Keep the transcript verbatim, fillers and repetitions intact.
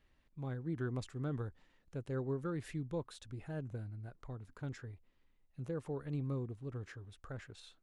My reader must remember that there were very few books to be had then in that part of the country, and therefore any mode of literature was precious.